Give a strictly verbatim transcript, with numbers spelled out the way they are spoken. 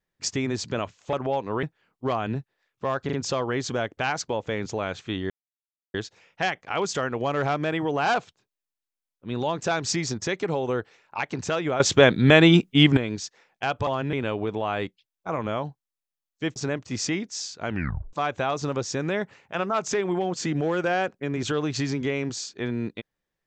sixteen. This has been a Fudd Walton run for Arkansas Razorback basketball fans the last few years. Heck, I was starting to wonder how many were left. I mean, longtime season ticket holder, I can tell you I've spent many evenings at Bonino with like, I don't know, fifty empty seats. I mean, five thousand of us in there. And I'm not saying we won't see more of that in these early season games in, in